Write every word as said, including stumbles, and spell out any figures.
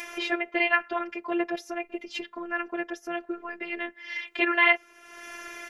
riesci a mettere in atto anche con le persone che ti circondano, con le persone a cui vuoi bene, che non è